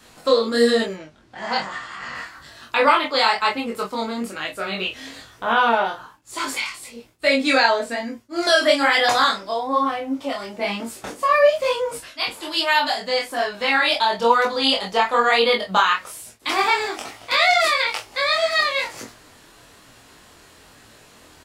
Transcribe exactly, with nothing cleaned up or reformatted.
Full moon. Ironically, I, I think it's a full moon tonight, so maybe... Ah, so sassy. Thank you, Allison. Moving right along. Oh, I'm killing things. Sorry, things. Next, we have this uh, very adorably decorated box. Ah, ah, ah.